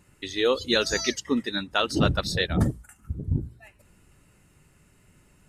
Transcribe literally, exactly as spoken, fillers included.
divisió i els equips continentals la tercera.